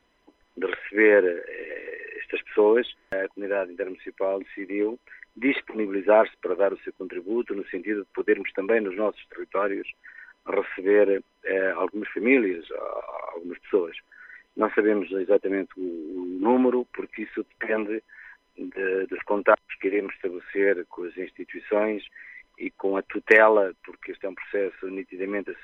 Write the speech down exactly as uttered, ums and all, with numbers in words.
de receber eh, estas pessoas, a comunidade intermunicipal decidiu disponibilizar-se para dar o seu contributo, no sentido de podermos também nos nossos territórios receber eh, algumas famílias, algumas pessoas. Não sabemos exatamente o, o número, porque isso depende de, dos contactos que iremos estabelecer com as instituições e com a tutela, porque este é um processo nitidamente